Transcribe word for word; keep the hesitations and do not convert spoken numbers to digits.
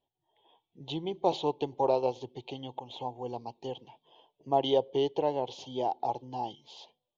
Jimmy pasó temporadas de pequeño con su abuela materna, María Petra García Arnáiz.